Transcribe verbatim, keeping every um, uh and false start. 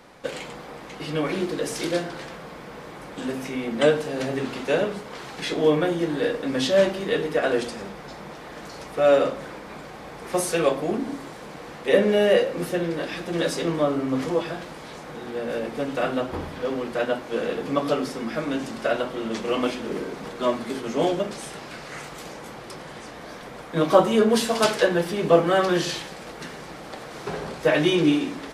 إيش نوعية الأسئلة التي نالتها هذا الكتاب وما هي المشاكل التي عالجتها؟ ففصل وأقول بأن مثلا حتى من الأسئلة المطروحة كانت تتعلق الأول تعلق كما قال الأستاذ محمد تتعلق بالبرنامج كيف جونغ. القضية مش فقط أن في برنامج تعليمي